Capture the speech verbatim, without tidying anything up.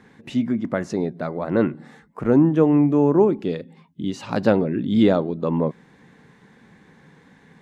비극이 발생했다고 하는 그런 정도로 이렇게 이 사장을 이해하고 넘어.